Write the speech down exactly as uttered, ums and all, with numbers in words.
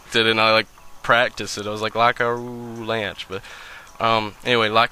it and I like practiced it. I was like, like a lanch. But um, anyway, like,